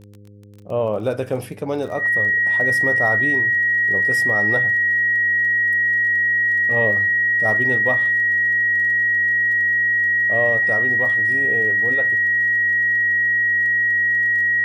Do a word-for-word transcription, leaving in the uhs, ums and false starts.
آه، لأ ده كان في كمان الأكتر، حاجة اسمها تعابين، لو تسمع عنها. آه، تعابين البحر. آه، تعابين البحر دي آآ باقول لك